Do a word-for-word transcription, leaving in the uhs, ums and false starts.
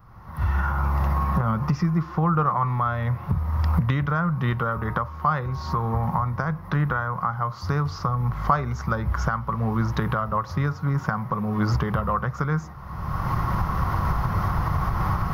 Uh, this is the folder on my D drive, D drive data files. So on that D drive I have saved some files like sample movies data.csv, sample movies data.xls.